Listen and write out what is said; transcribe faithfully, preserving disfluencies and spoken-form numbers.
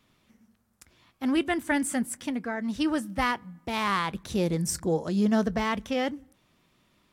And we'd been friends since kindergarten. He was that bad kid in school. You know the bad kid?